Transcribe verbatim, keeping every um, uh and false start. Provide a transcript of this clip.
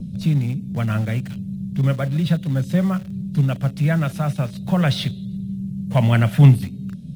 chini wanahangaika. Tumebadilisha, tumesema tunapatiana sasa scholarship kwa mwanafunzi